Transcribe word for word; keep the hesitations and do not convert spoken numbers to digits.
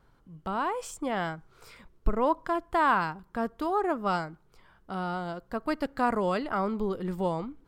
Басня про кота, которого э, какой-то король, а он был львом,